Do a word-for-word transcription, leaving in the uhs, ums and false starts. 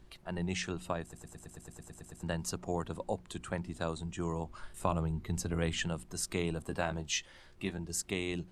an initial five and then support of up to twenty thousand euro following consideration of the scale of the damage. Given the scale